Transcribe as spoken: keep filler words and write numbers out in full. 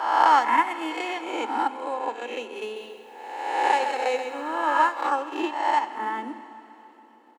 อันนี้ปกติดีใครจะไปรู้ว่าเขาคิดแบบนั้น